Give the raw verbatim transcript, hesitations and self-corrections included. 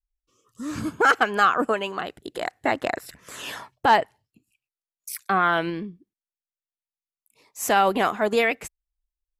I'm not ruining my podcast. But, um, so, you know, her lyrics